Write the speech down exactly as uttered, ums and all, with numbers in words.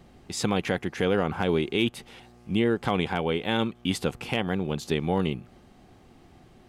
a semi-tractor trailer on Highway eight near County Highway M east of Cameron Wednesday morning.